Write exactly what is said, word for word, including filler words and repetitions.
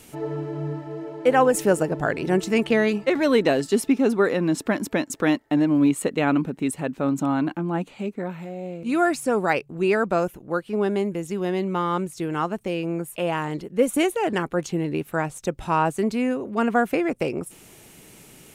It always feels like a party, don't you think, Carrie? It really does. Just because we're in a sprint, sprint, sprint, and then when we sit down and put these headphones on, I'm like, hey, girl, hey. You are so right. We are both working women, busy women, moms, doing all the things. And this is an opportunity for us to pause and do one of our favorite things.